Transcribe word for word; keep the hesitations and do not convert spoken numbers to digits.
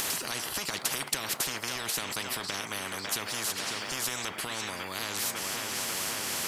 I think I taped off T V or something for Batman, and so he's he's in the promo as